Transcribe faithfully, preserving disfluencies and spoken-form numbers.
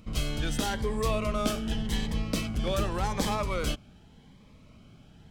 just like a road runner going around the highway.